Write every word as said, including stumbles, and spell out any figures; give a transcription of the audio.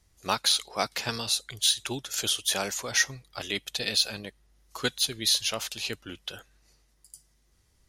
Max Horkheimers Institut für Sozialforschung erlebte es eine kurze wissenschaftliche Blüte.